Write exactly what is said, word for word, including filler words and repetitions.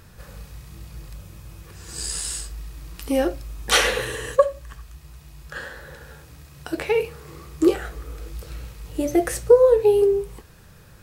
Yep. Okay, yeah. He's exploring.